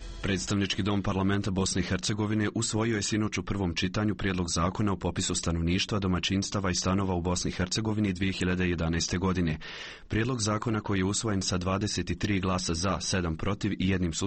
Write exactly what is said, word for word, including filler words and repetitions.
Predstavnički dom parlamenta Bosne i Hercegovine usvojio je sinoć u prvom čitanju prijedlog zakona o popisu stanovništva, domaćinstava i stanova u Bosni i Hercegovini dvije hiljade jedanaeste. godine. Prijedlog zakona koji je usvojen sa dvadeset tri glasa za, sedam protiv i jednim